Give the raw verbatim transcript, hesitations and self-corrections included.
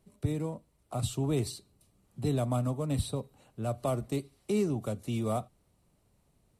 pero a su vez, de la mano con eso, la parte educativa